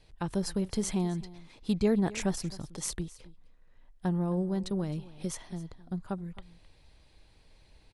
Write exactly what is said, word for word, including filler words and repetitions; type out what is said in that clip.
Athos waved his hand. He dared not trust himself to speak. And Raoul went away, his head uncovered.